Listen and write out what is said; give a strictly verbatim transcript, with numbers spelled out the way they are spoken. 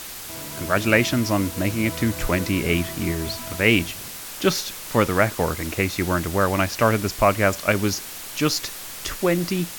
Congratulations on making it to twenty-eight years of age. Just for the record, in case you weren't aware, when I started this podcast, I was just twenty